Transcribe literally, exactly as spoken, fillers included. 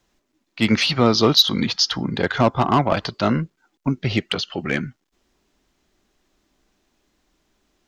Gegen Fieber sollst du nichts tun, der Körper arbeitet dann und behebt das Problem.